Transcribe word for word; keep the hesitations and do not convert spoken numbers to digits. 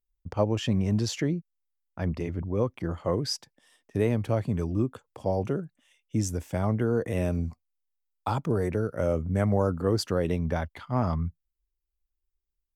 publishing industry. I'm David Wilk, your host. Today I'm talking to Luke Palder. He's the founder and operator of memoir ghostwriting dot com.